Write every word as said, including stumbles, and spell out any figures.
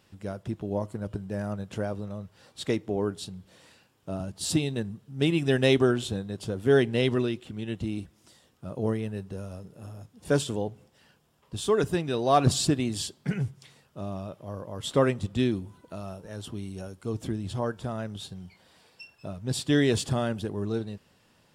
We've got people walking up and down and traveling on skateboards and uh, seeing and meeting their neighbors, and it's a very neighborly, community-oriented uh, uh, uh, festival. The sort of thing that a lot of cities uh, are, are starting to do uh, as we uh, go through these hard times and uh, mysterious times that we're living in.